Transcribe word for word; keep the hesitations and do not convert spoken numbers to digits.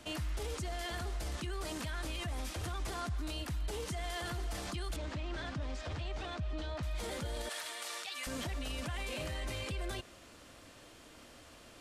down. You ain't got me right. Don't talk me down. You can't pay my price. Ain't from no heaven. Yeah, you heard me right.